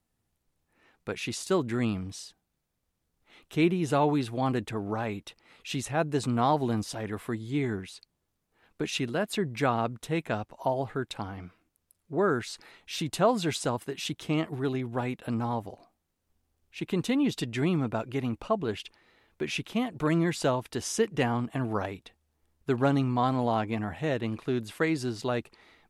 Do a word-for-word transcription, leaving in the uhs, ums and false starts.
But she still dreams. Katie's always wanted to write. She's had this novel inside her for years. But she lets her job take up all her time. Worse, she tells herself that she can't really write a novel. She continues to dream about getting published, but she can't bring herself to sit down and write. The running monologue in her head includes phrases like,